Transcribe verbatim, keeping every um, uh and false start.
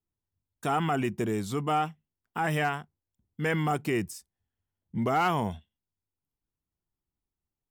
ka a malitere zụba ahịa main market. Mgbe ahụ